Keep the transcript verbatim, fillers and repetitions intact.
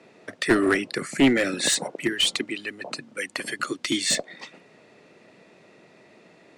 The rate of females appears to be limited by difficulties.